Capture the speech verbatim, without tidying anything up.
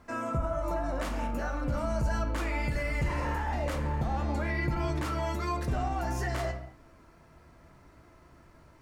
Давно забыли, а мы друг другу кто